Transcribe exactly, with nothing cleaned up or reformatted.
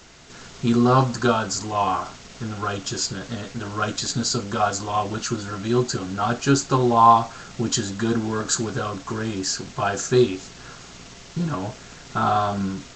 He loved God's law and the righteousness, and the righteousness of God's law, which was revealed to him. Not just the law, which is good works without grace by faith. You know, um,